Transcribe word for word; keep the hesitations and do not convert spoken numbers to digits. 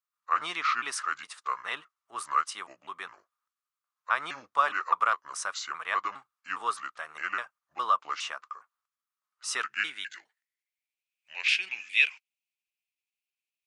Они решили сходить в тоннель, узнать его глубину. Они упали обратно совсем рядом, и возле тоннеля была площадка. Сергей видел. Машину вверх.